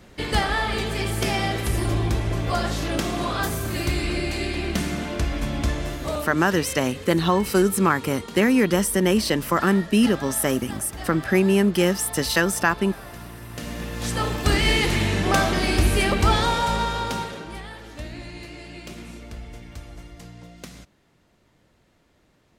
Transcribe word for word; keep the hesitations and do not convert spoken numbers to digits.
For Mother's Day, then Whole Foods Market. They're your destination for unbeatable savings, from premium gifts to show-stopping.